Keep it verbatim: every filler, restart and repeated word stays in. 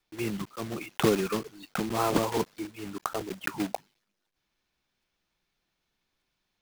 impinduka mu itorero zituma habaho impinduka mu gihugu